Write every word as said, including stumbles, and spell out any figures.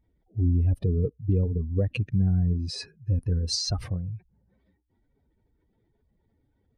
We have to be able to recognize that there is suffering.